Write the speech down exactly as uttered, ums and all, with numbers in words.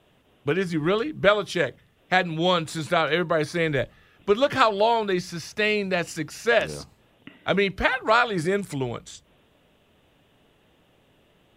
But is he really? Belichick hadn't won since now. Everybody's saying that. But look how long they sustained that success. Yeah. I mean, Pat Riley's influence